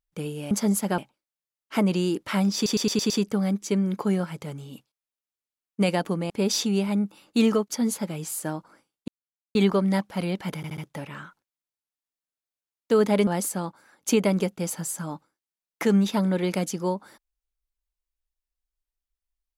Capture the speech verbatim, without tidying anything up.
때에 천사가 하늘이 반시시시 동안쯤 고요하더니 내가 봄에 배 시위한 일곱 천사가 있어 일곱 나팔을 받아놨더라. 또 다른 와서 제단 곁에 서서 금 향로를 가지고